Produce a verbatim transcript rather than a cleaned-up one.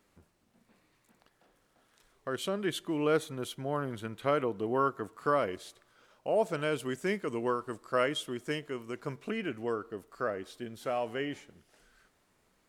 Our Sunday school lesson this morning is entitled The Work of Christ. Often as we think of the work of Christ, we think of the completed work of Christ in salvation.